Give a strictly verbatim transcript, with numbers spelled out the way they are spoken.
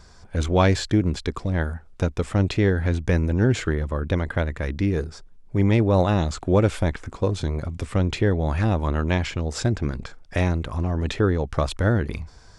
as wise students declare that the frontier has been the nursery of our democratic ideas, we may well ask what effect the closing of the frontier will have on our national sentiment and on our material prosperity.